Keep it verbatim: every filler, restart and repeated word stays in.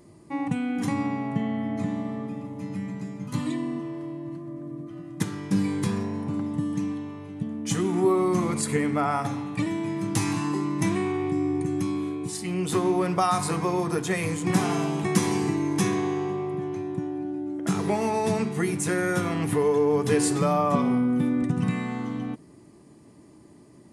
Came out. Seems so impossible to change now. I won't pretend for this love.